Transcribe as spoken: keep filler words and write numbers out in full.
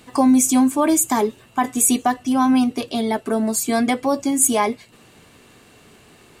La Comisión Forestal participa activamente en la promoción de potencial